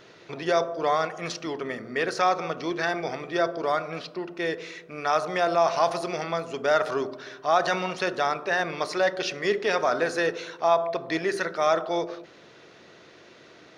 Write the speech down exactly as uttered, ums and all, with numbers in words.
Mohammadia Quran institute में। मेरे साथ मौजूद हैं मोहम्मदिया कुरान इंस्टीट्यूट के नाज़िम आला हाफ़िज़ मोहम्मद ज़ुबैर फ़ारूक। आज हम उनसे जानते हैं मसला कश्मीर के हवाले से आप तब्दीली सरकार को